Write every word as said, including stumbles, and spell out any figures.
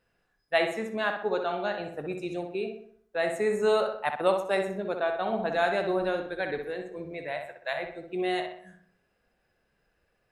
prices में आपको बताऊंगा इन सभी चीज़ों के प्राइसेस, अप्रॉक्स प्राइसेस में बताता हूँ, हज़ार या दो हज़ार रुपये का डिफरेंस उनमें रह सकता है, क्योंकि मैं